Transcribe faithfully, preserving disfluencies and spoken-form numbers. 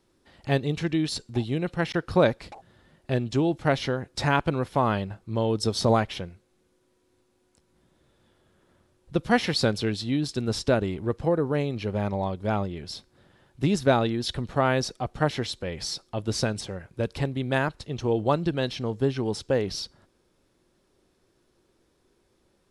and introduce the unipressure click and dual pressure tap and refine modes of selection. The pressure sensors used in the study report a range of analog values. These values comprise a pressure space of the sensor that can be mapped into a one-dimensional visual space